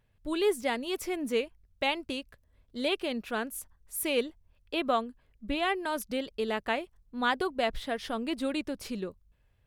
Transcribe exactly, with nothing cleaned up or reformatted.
Police জানিয়েছেন যে Pantic, lake entrance, sell এবং বেয়ারনসডেল এলাকায় মাদক ব্যবসার সঙ্গে জড়িত ছিল।